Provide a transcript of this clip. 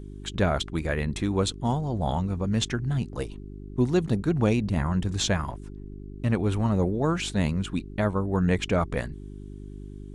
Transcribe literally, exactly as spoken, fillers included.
dust we got into was all along of a Mister Knightley, who lived a good way down to the south, and it was one of the worst things we ever were mixed up in.